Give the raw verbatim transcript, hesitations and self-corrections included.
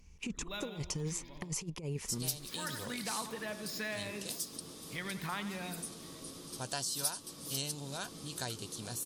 He took Level. the letters as he gave them. First read out the episode. Here in Tanya. 私は英語が理解できます。